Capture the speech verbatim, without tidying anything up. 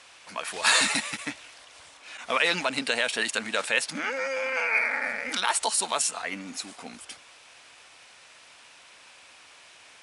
Kommt mal vor. Aber irgendwann hinterher stelle ich dann wieder fest, hm, lass doch sowas sein in Zukunft.